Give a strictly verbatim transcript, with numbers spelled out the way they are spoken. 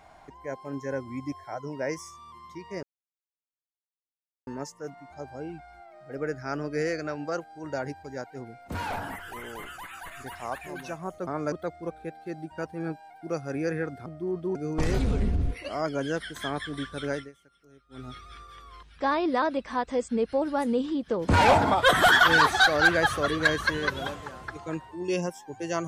के अपन जरा व्यू दिखा दूं गाइस, ठीक है। मस्त दिखा भाई, बड़े बड़े धान हो गए, एक नंबर फुल दाढ़ी खो जाते हो गए। तो देखा तो जहाँ तक धान लगता पूरा खेत खेत दिखा थे में पूरा हरियर हरियर धान दूर दूर हुए आ गजब के साथ में दिखा गाइस, देख सकते हो कौन काय ला दिखा था इसने पोलवा नहीं तो सॉरी गाइस सॉरी गाइस ये गलत है। छोटे जान